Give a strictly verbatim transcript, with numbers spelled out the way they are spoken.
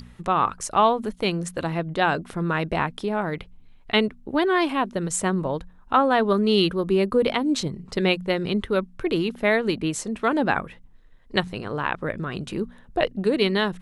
box all the things that I have dug from my backyard, and when I have them assembled, all I will need will be a good engine to make them into a pretty, fairly decent runabout. Nothing elaborate, mind you, but good enough